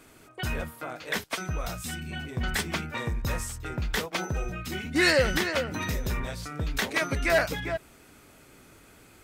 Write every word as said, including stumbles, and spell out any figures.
F I F T Y C E N T and S N O O B. Yeah, yeah. Internationally known. Give it, give it.